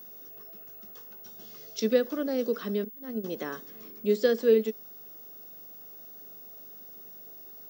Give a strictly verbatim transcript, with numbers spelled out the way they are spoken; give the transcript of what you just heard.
주별 코로나십구 감염 현황입니다. 뉴사우스웨일주